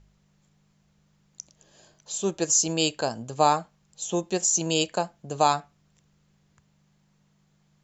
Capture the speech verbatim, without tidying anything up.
суперсемейка два суперсемейка два